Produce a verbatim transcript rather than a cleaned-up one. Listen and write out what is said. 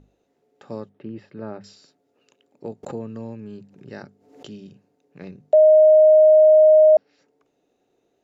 Tortillas, Okonomiyaki, and